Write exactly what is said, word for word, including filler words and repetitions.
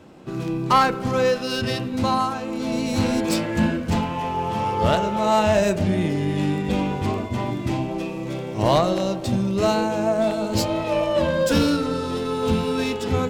I pray that it might, that it might be our love to last to eternity.